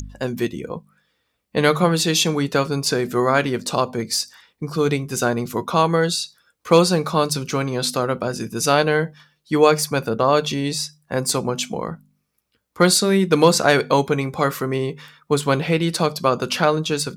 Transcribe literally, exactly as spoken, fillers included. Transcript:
and video. In our conversation, we delved into a variety of topics, including designing for commerce, pros and cons of joining a startup as a designer, U X methodologies, and so much more. Personally, the most eye-opening part for me was when Haiti talked about the challenges of